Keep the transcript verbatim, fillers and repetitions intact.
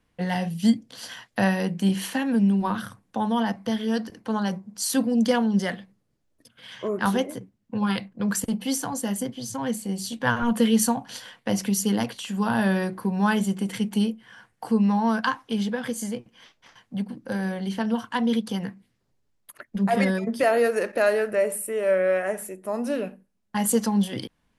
la vie euh, des femmes noires pendant la période, pendant la Seconde Guerre mondiale. En Ok. fait, ouais, donc c'est puissant, c'est assez puissant et c'est super intéressant parce que c'est là que tu vois euh, comment elles étaient traitées, comment... euh, Ah, et j'ai pas précisé, du coup, euh, les femmes noires américaines. Ah Donc, oui, euh, donc période, période assez, euh, assez tendue. assez tendu.